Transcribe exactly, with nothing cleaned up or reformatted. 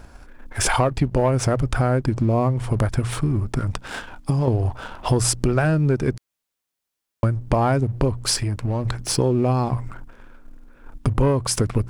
His hearty boy's appetite did long for better food, and oh, how splendid it went by the books he had wanted so long, the books that would